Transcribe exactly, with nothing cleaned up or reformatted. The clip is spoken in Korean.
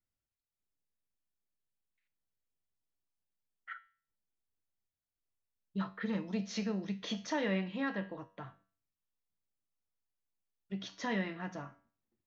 야, 그래. 우리 지금 우리 기차 여행 해야 될 것 같다. 우리 기차 여행 하자.